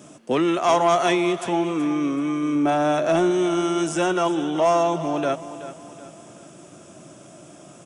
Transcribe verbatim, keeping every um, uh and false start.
قل أرأيتم ما أنزل الله لكم